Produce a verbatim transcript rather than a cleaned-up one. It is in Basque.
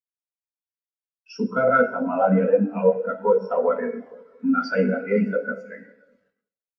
Sukarra eta malariaren aurkako ezaugarri ditu, nasaigarria izateaz gain.